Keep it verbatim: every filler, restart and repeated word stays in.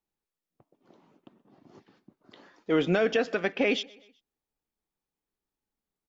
There was no justification.